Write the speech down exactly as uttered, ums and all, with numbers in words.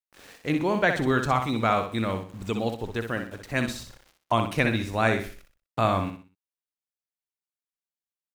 And going back to we were talking about, you know, the multiple different attempts on Kennedy's life, um,